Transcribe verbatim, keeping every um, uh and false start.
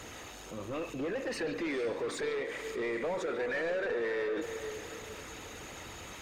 Uh-huh. Y en este sentido, José, eh, vamos a tener... Eh,